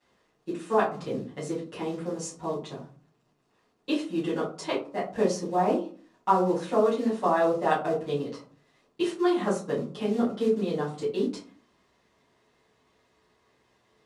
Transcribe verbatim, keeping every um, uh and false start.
It frightened him as if it came from a sepulchre. "If you do not take that purse away, I will throw it in the fire without opening it. If my husband cannot give me enough to eat,